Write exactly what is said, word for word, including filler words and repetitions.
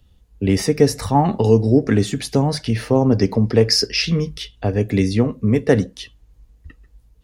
Les séquestrants regroupent les substances qui forment des complexes chimiques avec les ions métalliques.